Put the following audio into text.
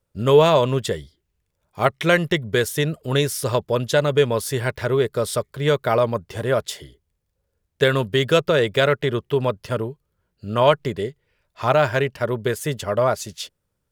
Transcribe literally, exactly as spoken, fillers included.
ନୋଆଃ ଅନୁଯାୟୀ, Atlantic basin ଉଣେଇଶ ଶହ ପଞ୍ଚାନବେ ମସିହା ଠାରୁ ଏକ ସକ୍ରିୟ କାଳ ମଧ୍ୟରେ ଅଛି, ତେଣୁ ବିଗତ ଏଗାରଟି ଋତୁ ମଧ୍ୟରୁ ନଅଟିରେ ହାରାହାରି ଠାରୁ ବେଶି ଝଡ଼ ଆସିଛି ।